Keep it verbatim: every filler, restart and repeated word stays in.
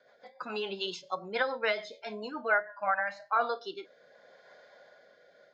communities of Middle Ridge and Newburgh Corners are located